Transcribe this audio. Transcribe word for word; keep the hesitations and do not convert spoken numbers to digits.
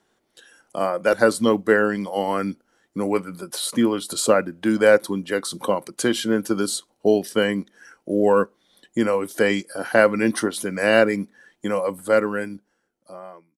Uh, that has no bearing on, you know, whether the Steelers decide to do that to inject some competition into this whole thing, or, you know, if they have an interest in adding, you know, a veteran um,